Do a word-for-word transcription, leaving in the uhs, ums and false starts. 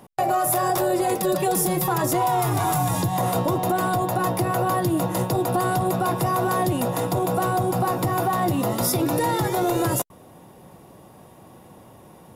Gosta do jeito que eu sei fazer. Upa, upa, cavalinho. Upa, upa, cavalinho. Upa, upa, cavalinho. Sentando no macio.